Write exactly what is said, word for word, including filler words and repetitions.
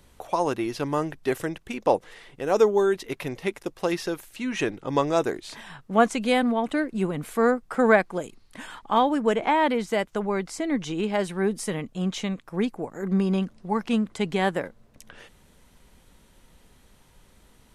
qualities among different people. In other words, it can take the place of fusion among others. Once again, Walter, you infer correctly. All we would add is that the word synergy has roots in an ancient Greek word meaning working together.